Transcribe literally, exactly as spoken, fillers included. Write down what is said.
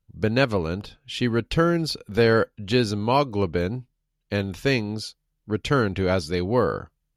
benevolent, she returns their gizmoglobin, and things return to as they were.